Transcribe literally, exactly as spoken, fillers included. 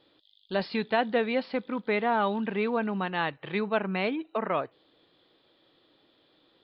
La ciutat devia ser propera a un riu anomenat Riu Vermell o Roig.